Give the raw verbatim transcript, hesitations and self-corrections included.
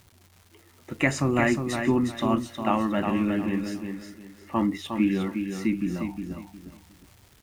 The castle-like stone church towered by the river gains from the superior sea below.